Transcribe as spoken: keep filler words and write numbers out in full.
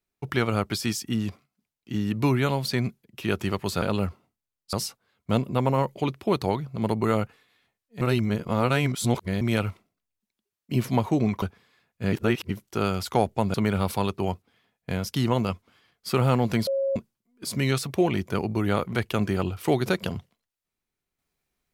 upplever det här precis i, i början av sin kreativa process. Eller, men när man har hållit på ett tag, när man då börjar röra in med mer information, skapande, som i det här fallet då skrivande, så är det här någonting som smyger sig på lite och börjar väcka en del frågetecken.